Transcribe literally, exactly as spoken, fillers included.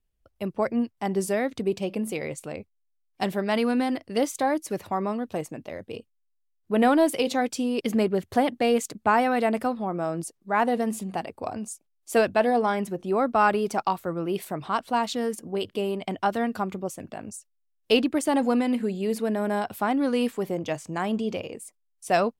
important, and deserve to be taken seriously. And for many women, this starts with hormone replacement therapy. Winona's H R T is made with plant-based, bioidentical hormones rather than synthetic ones, so it better aligns with your body to offer relief from hot flashes, weight gain, and other uncomfortable symptoms. eighty percent of women who use Winona find relief within just ninety days. So,